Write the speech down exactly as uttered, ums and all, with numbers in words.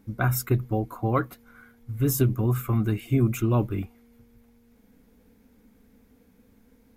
basketball court visible from the huge lobby.